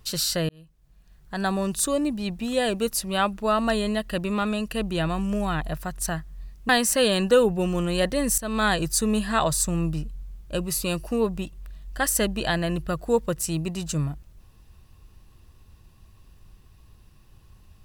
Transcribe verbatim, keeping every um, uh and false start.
hyehyɛ. Anamontuo ne bibia e betumi aboa ama yenya kabi ma menka bi ama mu a efata. Na sɛ yɛnda obomu no yɛde nsɛm a etumi ha ɔsom bi, abusuakuo bi, kasa bi ananipakuo pɔtee bi di dwuma.